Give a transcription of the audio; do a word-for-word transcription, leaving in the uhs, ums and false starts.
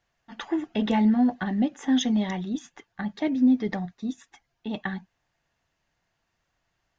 On trouve également un médecin généraliste, un cabinet de dentiste et un